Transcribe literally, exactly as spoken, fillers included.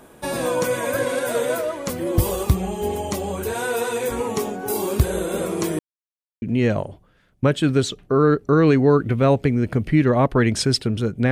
Yell. Much of this er- early work developing the computer operating systems at